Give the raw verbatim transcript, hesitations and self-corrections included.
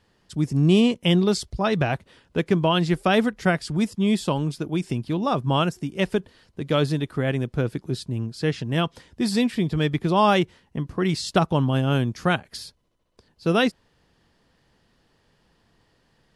with near-endless playback that combines your favourite tracks with new songs that we think you'll love, minus the effort that goes into creating the perfect listening session. Now, this is interesting to me because I am pretty stuck on my own tracks. So they...